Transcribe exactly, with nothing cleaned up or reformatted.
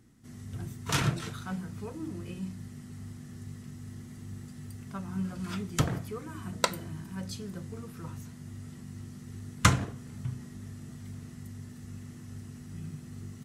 هدخلها الفرن. وايه طبعا لما عندي سباتيولا هت... هتشيل ده كله في لحظه.